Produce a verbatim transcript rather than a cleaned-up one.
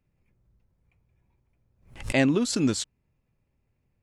and loosen the